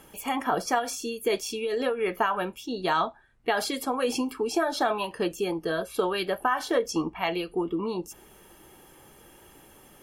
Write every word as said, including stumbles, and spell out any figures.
参考消息在七月六日发文辟谣，表示从卫星图像上面可见的所谓的发射井排列过度密集。